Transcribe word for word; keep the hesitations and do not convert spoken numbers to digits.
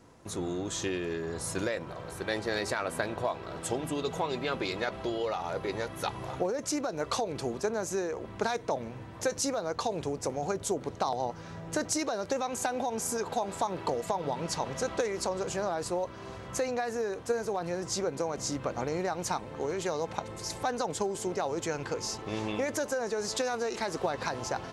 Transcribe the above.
竹是 Slam 哦 ，Slam 现在下了三矿了，重竹的矿一定要比人家多啦，要比人家早啊。我觉得基本的控图真的是不太懂，这基本的控图怎么会做不到哦？这基本的对方三矿四矿放狗放王虫，这对于从选手来说，这应该是真的是完全是基本中的基本啊！连续两场，我就觉得说犯犯这种错误输掉，我就觉得很可惜，嗯、因为这真的就是就像这一开始过来看一下。